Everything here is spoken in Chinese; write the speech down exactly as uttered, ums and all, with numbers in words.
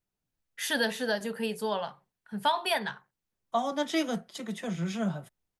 是的，是的，就可以做了，很方便的。哦，那这个这个确实是很。